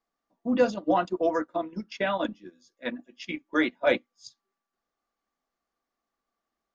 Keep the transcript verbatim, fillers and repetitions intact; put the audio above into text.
Who doesn't want to overcome new challenges and achieve great heights?